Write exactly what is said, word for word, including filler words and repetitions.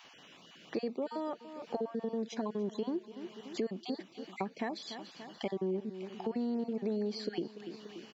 Gabriel Oncheongjin, Judith Prakash, and Gwee Li Sui.